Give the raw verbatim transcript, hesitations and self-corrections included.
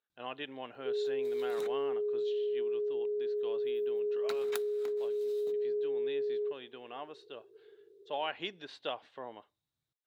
And I didn't want her seeing the marijuana because she would have thought this guy's here doing drugs. Like, if he's doing this, he's probably doing other stuff. So I hid the stuff from her.